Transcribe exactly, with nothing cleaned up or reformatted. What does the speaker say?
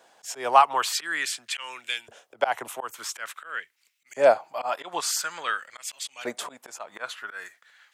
a lot more serious in tone than the back and forth with Steph Curry. Yeah, uh, it was similar, and I saw somebody tweet this out yesterday.